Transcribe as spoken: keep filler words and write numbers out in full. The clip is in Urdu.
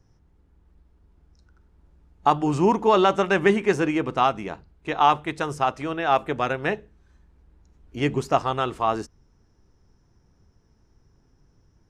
اب حضور کو اللہ تعالیٰ نے وحی کے ذریعے بتا دیا کہ آپ کے چند ساتھیوں نے آپ کے بارے میں یہ گستاخانہ الفاظ